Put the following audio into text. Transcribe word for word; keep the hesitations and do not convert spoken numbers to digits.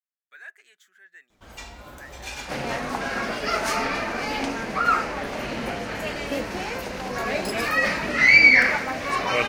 ba za ka iya cutar da ni ba.